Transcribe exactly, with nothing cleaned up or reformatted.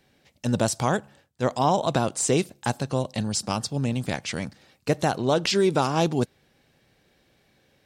And the best part? They're all about safe, ethical, and responsible manufacturing. Get that luxury vibe with